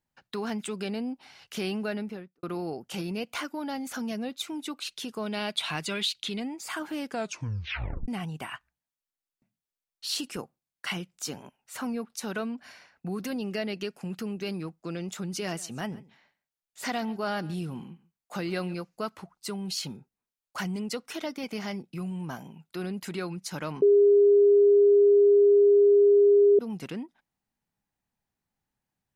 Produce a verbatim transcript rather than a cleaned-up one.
또 한쪽에는 개인과는 별도로 개인의 타고난 성향을 충족시키거나 좌절시키는 사회가 존재난이다. 식욕, 갈증, 성욕처럼 모든 인간에게 공통된 욕구는 존재하지만 사랑과 미움, 권력욕과 복종심, 관능적 쾌락에 대한 욕망 또는 두려움처럼 행동들은